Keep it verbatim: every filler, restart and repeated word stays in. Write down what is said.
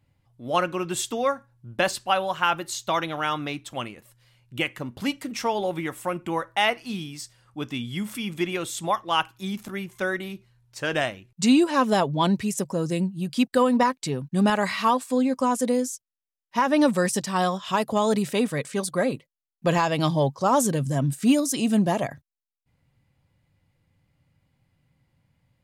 Want to go to the store? Best Buy will have it starting around May twentieth. Get complete control over your front door at ease with the Eufy Video Smart Lock E three thirty today. Do you have that one piece of clothing you keep going back to, no matter how full your closet is? Having a versatile, high-quality favorite feels great, but having a whole closet of them feels even better.